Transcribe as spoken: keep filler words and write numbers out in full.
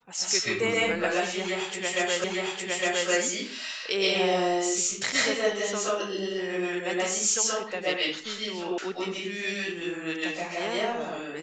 parce que tu aimes la filière que tu as choisie, que tu as choisie. Et euh, c'est très intéressant le, la décision que tu avais prise au, au début de ta carrière.